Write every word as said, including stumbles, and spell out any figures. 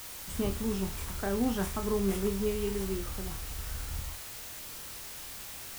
снять лужу. Такая лужа огромная, мы из нее еле выехали.